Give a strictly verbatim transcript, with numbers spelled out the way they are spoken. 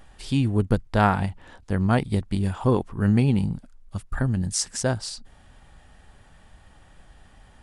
If he would but die, there might yet be a hope remaining of permanent success.